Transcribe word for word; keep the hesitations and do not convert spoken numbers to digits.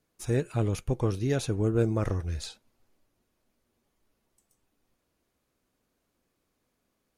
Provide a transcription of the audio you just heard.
A los pocos días se vuelven marrones.